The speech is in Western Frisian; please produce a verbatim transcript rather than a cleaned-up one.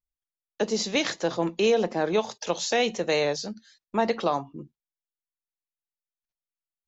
It is wichtich om earlik en rjocht troch see te wêzen mei de klanten.